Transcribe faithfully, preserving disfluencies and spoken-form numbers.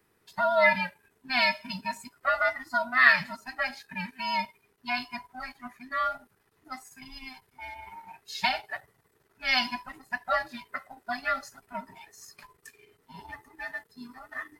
história, né? trinta, cinco palavras ou mais, você vai escrever, e aí depois, no final, você é, checa, e aí depois você pode acompanhar o seu progresso. E eu estou vendo aqui, Leonardo